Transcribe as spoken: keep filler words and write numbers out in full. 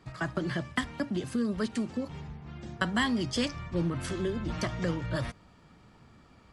thỏa thuận hợp tác cấp địa phương với Trung Quốc và ba người chết gồm một phụ nữ bị chặt đầu ở